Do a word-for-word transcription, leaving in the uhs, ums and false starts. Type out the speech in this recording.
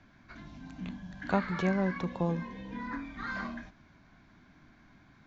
как делают укол